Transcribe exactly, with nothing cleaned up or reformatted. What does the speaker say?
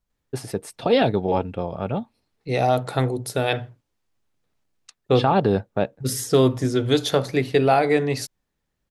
Das ist jetzt teuer geworden, doch, oder? Ja, kann gut sein. So, Schade, weil, ist so diese wirtschaftliche Lage nicht so.